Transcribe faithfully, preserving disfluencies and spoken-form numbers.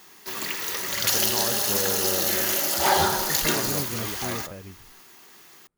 عشان نقعد آه، نصور له اي حاجه.